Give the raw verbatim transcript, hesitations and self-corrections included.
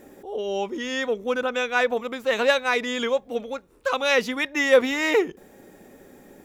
โอ้พี่ผมควรจะทำยังไงผมจะเป็นเสกเขายังไงดีหรือว่าผมควรทำไงชีวิตดีอะพี่